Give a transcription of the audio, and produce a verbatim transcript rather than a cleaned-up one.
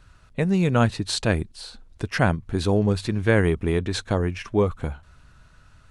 In the United States, the tramp is almost invariably a discouraged worker.